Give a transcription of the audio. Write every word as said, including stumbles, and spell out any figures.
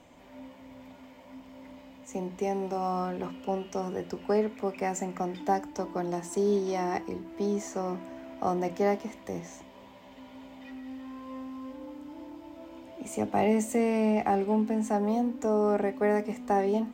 sintiendo los puntos de tu cuerpo que hacen contacto con la silla, el piso o donde quiera que estés. Y si aparece algún pensamiento, recuerda que está bien.